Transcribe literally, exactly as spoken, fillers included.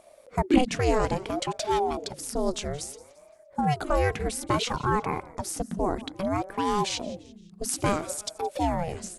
her patriotic entertainment of soldiers, who required her special order of support and recreation, was fast and furious.